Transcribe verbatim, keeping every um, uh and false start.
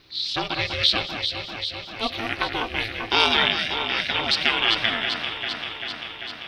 Somebody do something. Okay, how about me? All right, I was counting.